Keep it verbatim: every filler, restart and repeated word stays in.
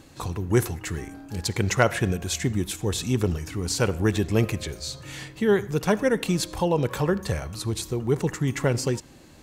called a whiffletree. It's a contraption that distributes force evenly through a set of rigid linkages. Here, the typewriter keys pull on the colored tabs, which the whiffletree translates